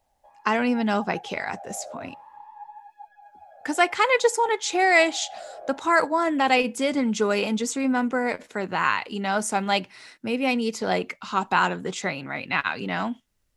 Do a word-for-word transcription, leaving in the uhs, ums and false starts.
I don't even know if I care at this point. Because I kind of just want to cherish the part one that I did enjoy and just remember it for that, you know? So I'm like, maybe I need to like hop out of the train right now, you know?